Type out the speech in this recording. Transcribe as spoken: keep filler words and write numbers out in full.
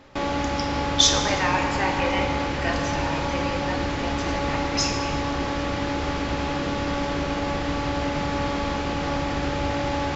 Sobera hartzeak ere gatza itegietan zehatzerenak ezinik.